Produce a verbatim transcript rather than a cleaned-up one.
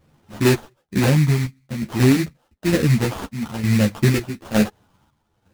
Fluss Landung und Grund, der im Westen eine natürliche Kreis